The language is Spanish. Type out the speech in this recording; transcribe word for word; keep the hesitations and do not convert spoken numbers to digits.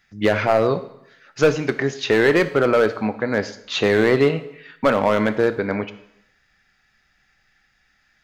viajado. O sea, siento que es chévere, pero a la vez como que no es chévere. Bueno, obviamente depende mucho